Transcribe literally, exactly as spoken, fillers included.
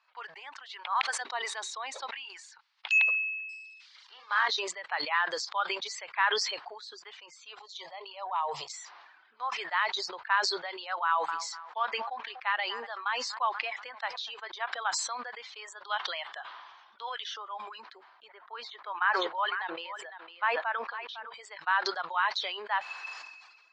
por dentro de novas atualizações sobre isso. Imagens detalhadas podem dissecar os recursos defensivos de Daniel Alves. Novidades no caso Daniel Alves podem complicar ainda mais qualquer tentativa de apelação da defesa do atleta. Dori chorou muito, e depois de tomar um gole na mesa, vai para um cantinho reservado da boate ainda